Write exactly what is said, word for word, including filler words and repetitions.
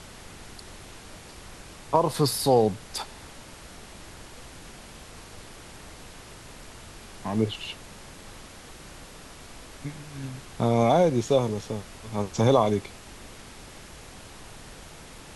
حرف الصاد. معلش. آه عادي، سهلة سهلة، هسهلها عليك.